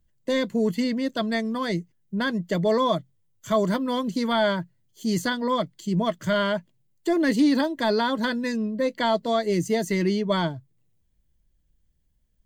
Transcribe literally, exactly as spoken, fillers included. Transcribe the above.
แต่ผู้ที่มีตำแหน่งน้อยนั่นจะบ่รอดเข้าทำนองที่ว่าขี่สร้างรอดขี่มอดคาเจ้าหน้าที่ทั้งการลาวท่านหนึ่งได้กล่าวต่อเอเชียเสรีว่า